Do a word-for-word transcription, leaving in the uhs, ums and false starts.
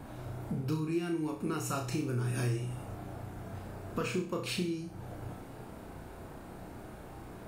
दूरियां नूं अपना साथी बनाया है। पशु पक्षी